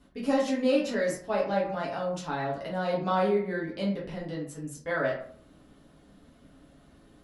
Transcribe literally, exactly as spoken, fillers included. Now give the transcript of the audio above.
Because your nature is quite like my own, child, and I admire your independence and spirit.